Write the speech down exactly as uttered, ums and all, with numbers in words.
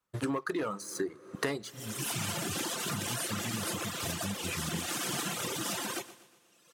de uma criança, entende?